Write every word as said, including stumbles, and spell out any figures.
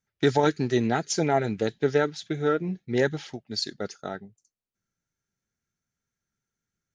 Wir wollten den nationalen Wettbewerbsbehörden mehr Befugnisse übertragen.